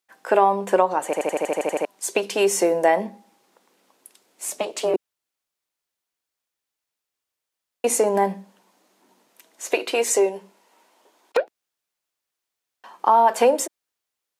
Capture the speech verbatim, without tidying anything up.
그럼 들어가세요. Speak to you soon then. Speak to you soon then. Speak to you soon. 아, 제임스